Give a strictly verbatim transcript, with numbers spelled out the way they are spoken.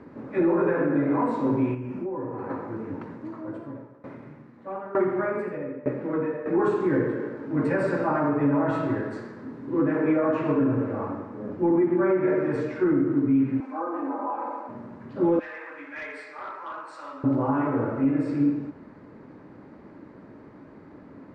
in order that we may also be glorified with him. Let's pray. Father, we pray today, Lord, that your Spirit would testify within our spirits, Lord, that we are children of God. Lord, we pray that this truth would be confirmed in our life. And Lord, that it would be based not on some lie or fantasy,